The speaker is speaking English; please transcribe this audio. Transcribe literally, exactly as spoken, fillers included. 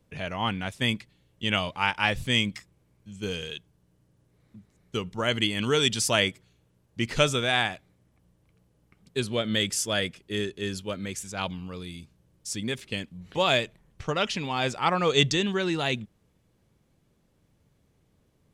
head on. And I think, you know, I, I think the the brevity and really just like because of that is what makes like is, is what makes this album really significant. But production wise, I don't know. It didn't really like